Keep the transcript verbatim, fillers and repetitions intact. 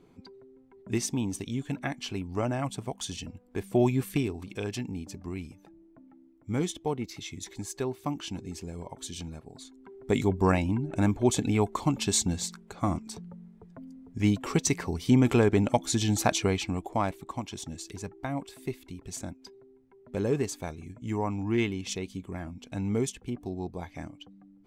This means that you can actually run out of oxygen before you feel the urgent need to breathe. Most body tissues can still function at these lower oxygen levels, but your brain, and importantly your consciousness, can't. The critical hemoglobin oxygen saturation required for consciousness is about fifty percent. Below this value, you're on really shaky ground, and most people will black out.